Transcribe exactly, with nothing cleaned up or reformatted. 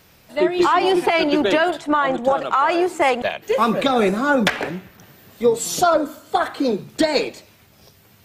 Very are you saying you don't mind what... Are you saying... I'm going home, man. You're so fucking dead.